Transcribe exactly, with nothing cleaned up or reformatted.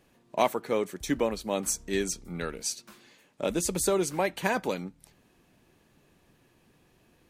Offer code for two bonus months is Nerdist. Uh, this episode is Mike Kaplan.